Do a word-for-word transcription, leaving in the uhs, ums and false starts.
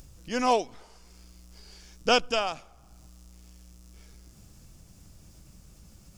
You know, that uh,